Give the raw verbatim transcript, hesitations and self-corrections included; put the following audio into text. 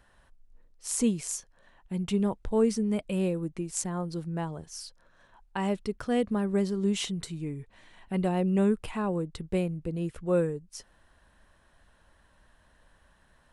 Cease, and do not poison the air with these sounds of malice. I have declared my resolution to you, and I am no coward to bend beneath words.